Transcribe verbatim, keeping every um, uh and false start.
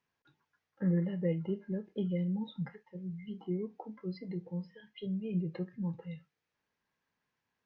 Le label développe également son catalogue vidéo composé de concerts filmés et de documentaires.